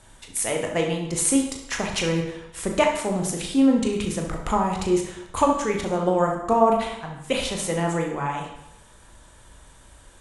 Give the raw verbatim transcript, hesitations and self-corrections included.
I should say that they mean deceit, treachery, forgetfulness of human duties and proprieties, contrary to the law of God, and vicious in every way.